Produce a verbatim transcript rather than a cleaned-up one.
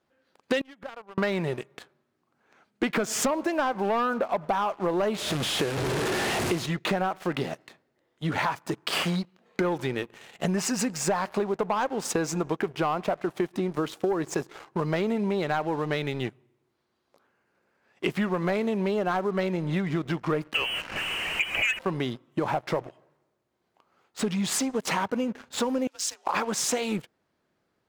then you've got to remain in it. Because something I've learned about relationship is you cannot forget. You have to keep building it. And this is exactly what the Bible says in the book of John, chapter fifteen, verse four. It says, remain in me and I will remain in you. If you remain in me and I remain in you, you'll do great things. From me, you'll have trouble. So do you see what's happening? So many of us say, well, I was saved.